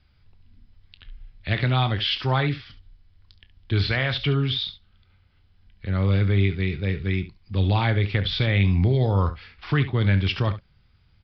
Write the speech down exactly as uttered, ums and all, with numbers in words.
economic strife, disasters. You know, they, they, they, they, they, the lie they kept saying, more frequent and destructive.